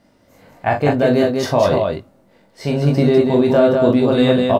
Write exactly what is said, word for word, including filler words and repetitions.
একের দাগে ছয়। সিন্ধু তীরের কবিতার কবি হলেন